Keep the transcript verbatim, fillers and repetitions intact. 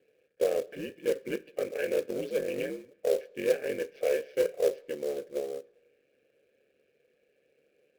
Da blieb ihr Blick an einer Dose hängen, auf der eine Pfeife aufgemalt war.